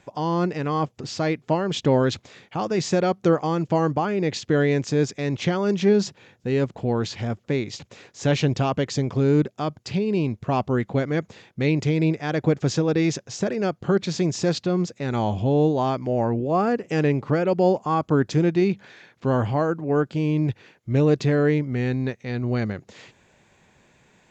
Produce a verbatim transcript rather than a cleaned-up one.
on and off-site farm stores, how they set up their on-farm buying experiences, and challenges they, of course, have faced. Session topics include obtaining proper equipment, maintaining adequate facilities, setting up purchasing systems, and a whole lot more. What an incredible opportunity for our hardworking military men and women.